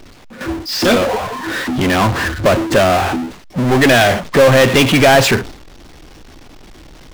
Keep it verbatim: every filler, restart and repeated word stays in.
So, you know, but uh, we're going to go ahead. Thank you guys for